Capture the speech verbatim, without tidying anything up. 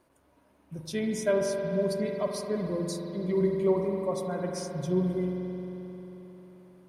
The chain sells mostly upscale goods, including clothing, cosmetics, jewelry.